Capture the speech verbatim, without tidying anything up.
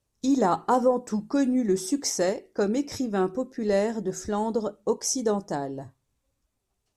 Il a avant tout connu le succès comme écrivain populaire de Flandre occidentale.